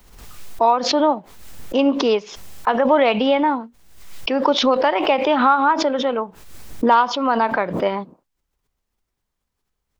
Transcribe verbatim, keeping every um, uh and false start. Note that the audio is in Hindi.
और सुनो, इन केस अगर वो रेडी है ना, क्योंकि कुछ होता है ना, कहते हैं हाँ हाँ चलो चलो, लास्ट में मना करते हैं।